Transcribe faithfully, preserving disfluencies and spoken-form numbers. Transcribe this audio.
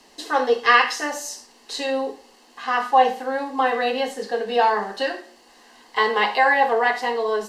From the axis to halfway through my radius is going to be R over two, and my area of a rectangle is